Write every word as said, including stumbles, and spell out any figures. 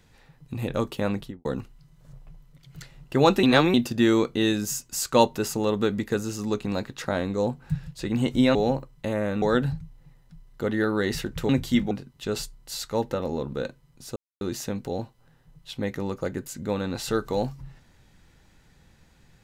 and hit OK on the keyboard. Okay, one thing now we need to do is sculpt this a little bit because this is looking like a triangle. So you can hit E on the tool and board, go to your eraser tool on the keyboard, just sculpt that a little bit. So it's really simple. Just make it look like it's going in a circle.